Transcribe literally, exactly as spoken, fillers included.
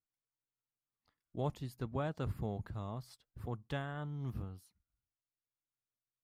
What is the weather forecast for Danvers?